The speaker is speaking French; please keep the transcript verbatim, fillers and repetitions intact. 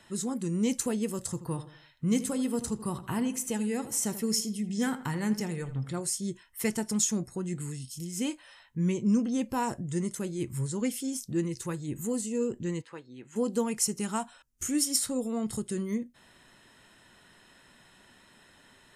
besoin de nettoyer votre corps. Nettoyer votre corps à l'extérieur, ça fait aussi du bien à l'intérieur. Donc là aussi, faites attention aux produits que vous utilisez, mais n'oubliez pas de nettoyer vos orifices, de nettoyer vos yeux, de nettoyer vos dents, et cetera. Plus ils seront entretenus,